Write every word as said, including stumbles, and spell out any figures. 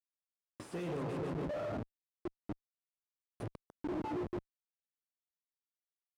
cero.